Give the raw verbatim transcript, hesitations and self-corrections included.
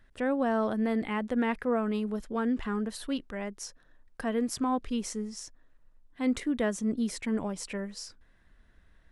Stir well and then add the macaroni with one pound of sweetbreads, cut in small pieces, and two dozen Eastern oysters.